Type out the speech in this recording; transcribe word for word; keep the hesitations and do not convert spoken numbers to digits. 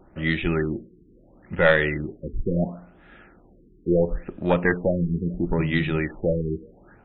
usually very upset with what they're saying. I think people usually say